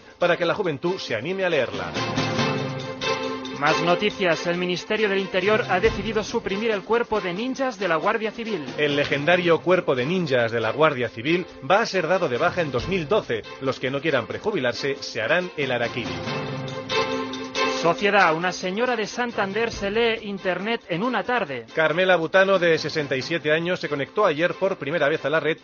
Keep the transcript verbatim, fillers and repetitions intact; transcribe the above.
para que la juventud se anime a leerla. Más noticias. El Ministerio del Interior ha decidido suprimir el cuerpo de ninjas de la Guardia Civil. El legendario cuerpo de ninjas de la Guardia Civil va a ser dado de baja en dos mil doce. Los que no quieran prejubilarse se harán el harakiri. Sociedad. Una señora de Santander se lee Internet en una tarde. Carmela Butano, de sesenta y siete años, se conectó ayer por primera vez a la red